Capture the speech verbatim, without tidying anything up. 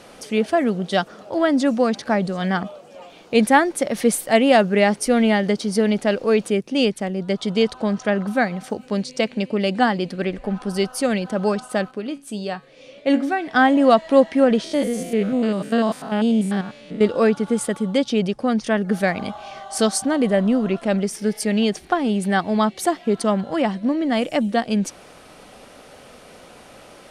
Fri Farrugia u Andrew Bort Cardona. Intant, fis-stqarrija b'reazzjoni għal deċiżjoni tal-qorti tlieta li ddeċidiet kontra l-Gvern fuq punt tekniku legali dwar il-kompożizzjoni ta' bord tal-Pulizija, il-Gvern qal li huwa proprju li l-qorti tista' tiddeċiedi kontra l-Gvern. Sostna li dan juri kemm l-istituzzjonijiet f'pajjiżna huma b'saħħithom u jaħdmu mingħajr ebda int